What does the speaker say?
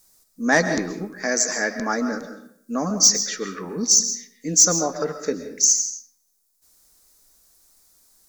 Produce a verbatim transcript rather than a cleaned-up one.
Maglev has had minor, non-sexual roles in some of her films.